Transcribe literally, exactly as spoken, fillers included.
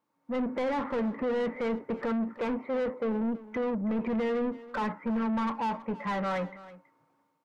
When parafollicular cells become cancerous, they lead to medullary carcinoma of the thyroid.